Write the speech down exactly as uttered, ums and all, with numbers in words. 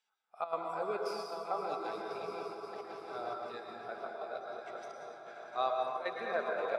Um, I would, I was nineteen, uh, and I thought, well, that's interesting. Um, I do have like a